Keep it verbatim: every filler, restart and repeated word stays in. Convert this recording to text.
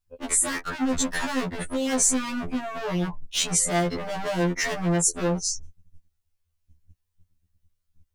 "Exactly what occurred with me outside in Illinois," she said in a low, tremulous voice.